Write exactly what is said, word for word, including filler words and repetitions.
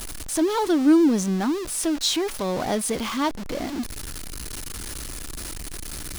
Somehow the room was not so cheerful as it had been.